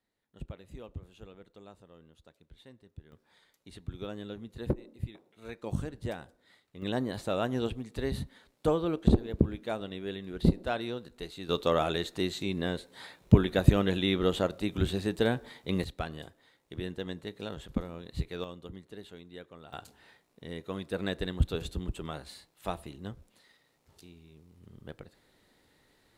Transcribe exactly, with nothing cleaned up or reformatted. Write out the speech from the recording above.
nos pareció al profesor Alberto Lázaro, hoy no está aquí presente, pero y se publicó el año dos mil trece, es decir, recoger ya en el año, hasta el año dos mil tres todo lo que se había publicado a nivel universitario, de tesis doctorales, tesinas, publicaciones, libros, artículos, etcétera, en España. Evidentemente, claro, se, se quedó en dos mil tres, hoy en día con, la, eh, con Internet tenemos todo esto mucho más fácil, ¿no? Y me parece.